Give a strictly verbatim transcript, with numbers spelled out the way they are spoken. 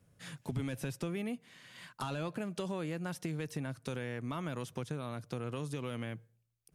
kúpime cestoviny. Ale okrem toho jedna z tých vecí, na ktoré máme rozpočet a na ktoré rozdeľujeme